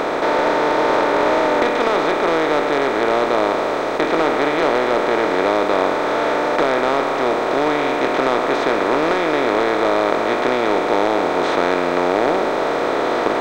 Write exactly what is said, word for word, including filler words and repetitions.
कितना जिक्र होएगा तेरे बिरादा, कितना गिरिया होएगा तेरे बिरादा। कायनात चो कोई इतना किसी रुनना ही नहीं होएगा जितनी वो कौम हुसैन नो